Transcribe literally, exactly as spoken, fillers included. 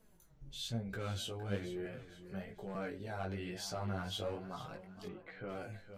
圣哥是位于美国亚利桑那州马里科